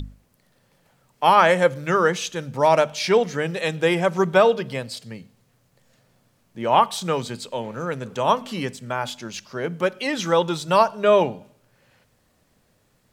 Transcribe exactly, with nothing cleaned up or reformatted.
I have nourished and brought up children, and they have rebelled against me. The ox knows its owner, and the donkey its master's crib, but Israel does not know.